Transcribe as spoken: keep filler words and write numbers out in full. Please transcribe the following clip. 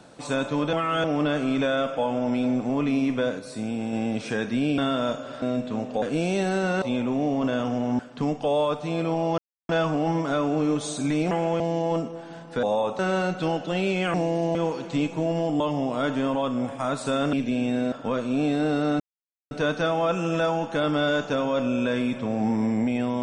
ستدعون إلى قوم أولي بأس شديد تقاتلونهم تقاتلونهم أو يسلمون فلا تطيعوا يؤتكم الله أجرا حسنا وإن تتولوا كما توليتم من